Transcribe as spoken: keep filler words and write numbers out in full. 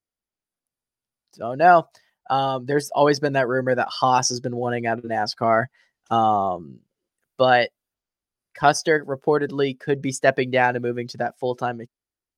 So no, um, there's always been that rumor that Haas has been wanting out of NASCAR. Um, but Custer reportedly could be stepping down and moving to that full-time